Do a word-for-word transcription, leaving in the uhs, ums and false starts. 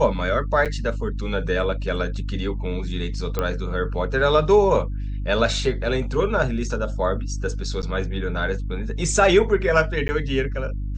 Pô, a maior parte da fortuna dela que ela adquiriu com os direitos autorais do Harry Potter, ela doou. Ela, che... ela entrou na lista da Forbes, das pessoas mais milionárias do planeta, e saiu porque ela perdeu o dinheiro que ela